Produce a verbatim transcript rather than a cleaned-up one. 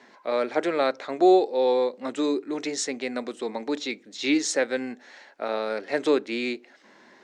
Lhajunla Thangbo Ngaju Lungtin Sengke Nambuzo Mangbuchik G seven Lenzo di